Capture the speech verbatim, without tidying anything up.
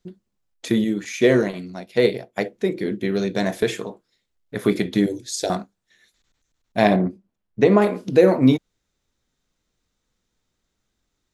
to you sharing like, hey, I think it would be really beneficial if we could do some. And they might, they don't need